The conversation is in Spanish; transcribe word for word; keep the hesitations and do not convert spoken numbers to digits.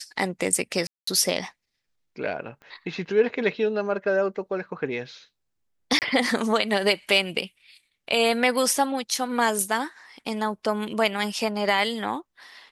antes de que suceda. Claro. Y si tuvieras que elegir una marca de auto, ¿cuál escogerías? Bueno, depende. Eh, me gusta mucho Mazda en auto, bueno, en general, ¿no?